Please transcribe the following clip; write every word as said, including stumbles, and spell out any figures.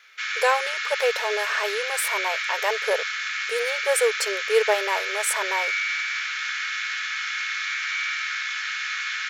गावनि फोथायथावनो हायि मोसानाय आगानफोर, बिनि गोजौथिं बिरबायनाय मोसानाय।